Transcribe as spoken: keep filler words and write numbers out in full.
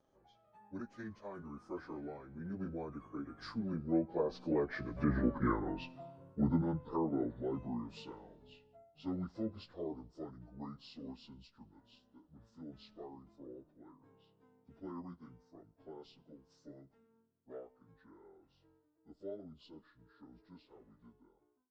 When it came time to refresh our line, we knew we wanted to create a truly world-class collection of digital pianos with an unparalleled library of sounds. So we focused hard on finding great source instruments that would feel inspiring for all players, to play everything from classical, funk, rock, and jazz. The following section shows just how we did that.